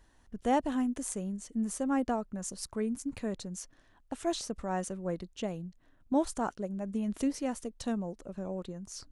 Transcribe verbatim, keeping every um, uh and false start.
But there behind the scenes, in the semi-darkness of screens and curtains, a fresh surprise awaited Jane, more startling than the enthusiastic tumult of her audience.